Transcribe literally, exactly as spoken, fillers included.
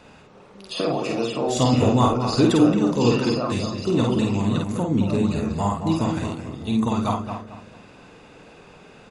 桑普話：佢做呢一個決定都有另外一方面嘅人話呢個係唔應該㗎。